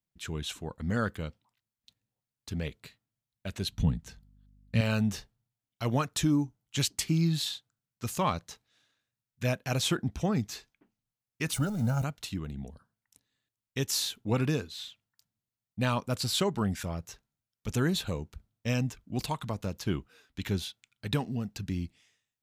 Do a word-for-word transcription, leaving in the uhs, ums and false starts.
choice for America to make at this point. And I want to just tease the thought that at a certain point, it's really not up to you anymore. It's what it is. Now, that's a sobering thought, but there is hope, and we'll talk about that too, because I don't want to be